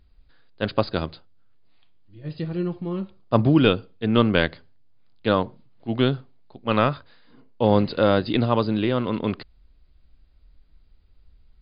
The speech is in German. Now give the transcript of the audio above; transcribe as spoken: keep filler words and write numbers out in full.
Dann Spaß gehabt. Wie heißt die Halle nochmal? Bambule in Nürnberg. Genau, Google, guck mal nach. Und äh, die Inhaber sind Leon und, und